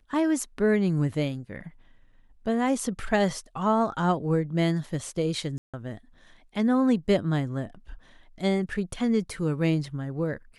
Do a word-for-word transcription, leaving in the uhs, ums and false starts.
I was burning with anger, but I suppressed all outward manifestations of it and only bit my lip and pretended to arrange my work.